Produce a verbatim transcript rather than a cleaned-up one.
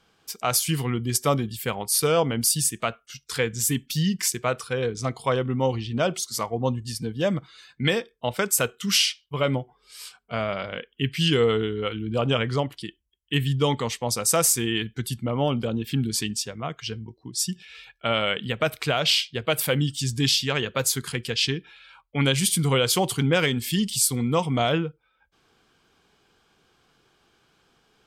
à suivre le destin des différentes sœurs, même si c'est pas très épique, c'est pas très incroyablement original, puisque c'est un roman du dix-neuvième, mais en fait, ça touche vraiment. Euh, et puis, euh, le dernier exemple qui est évident quand je pense à ça, c'est Petite Maman, le dernier film de Sein Siyama, que j'aime beaucoup aussi. Il euh, n'y a pas de clash, il n'y a pas de famille qui se déchire, il n'y a pas de secret caché. On a juste une relation entre une mère et une fille qui sont normales,